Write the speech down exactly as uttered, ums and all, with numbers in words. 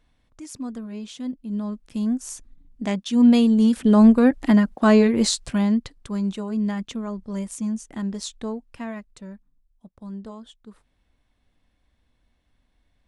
This moderation in all things, that you may live longer and acquire strength to enjoy natural blessings and bestow character upon those to